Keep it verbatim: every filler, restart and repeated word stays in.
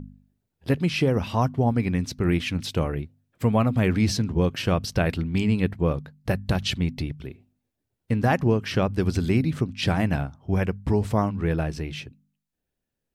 Let me share a heartwarming and inspirational story from one of my recent workshops titled Meaning at Work that touched me deeply. In that workshop, there was a lady from China who had a profound realization.